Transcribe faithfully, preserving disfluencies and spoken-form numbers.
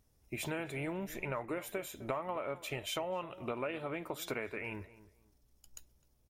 Dy sneontejûns yn augustus dangele er tsjin sânen de lege winkelstrjitte yn.